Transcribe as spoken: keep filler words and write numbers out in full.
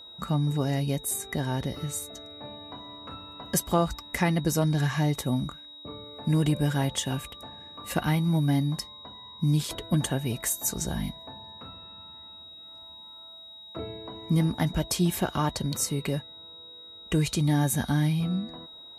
kommen, wo er jetzt gerade ist. Es braucht keine besondere Haltung, nur die Bereitschaft, für einen Moment nicht unterwegs zu sein. Nimm ein paar tiefe Atemzüge durch die Nase ein